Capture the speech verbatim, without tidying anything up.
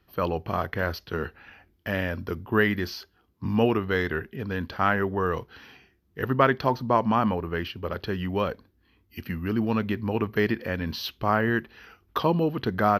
fellow podcaster and the greatest motivator in the entire world. Everybody talks about my motivation, but I tell you what, if you really want to get motivated and inspired, come over to God